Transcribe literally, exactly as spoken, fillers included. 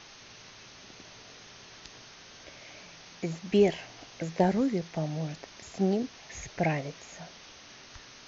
сбер здоровье поможет с ним справиться